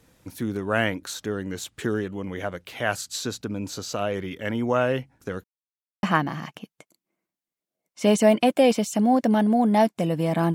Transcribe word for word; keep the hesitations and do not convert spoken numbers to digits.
through the ranks during this period when we have a caste system in society anyway. They're hämähäkit. Seisoin eteisessä muutaman muun näyttelyvieraan